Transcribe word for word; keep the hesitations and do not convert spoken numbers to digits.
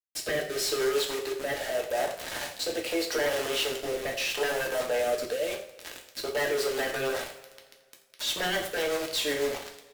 expanded series, we did not have that. So the case draw animations were much slower than they are today. So that is another small thing to